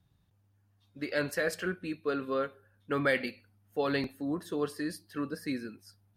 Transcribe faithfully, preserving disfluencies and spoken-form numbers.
The ancestral people were nomadic, following food sources through the seasons.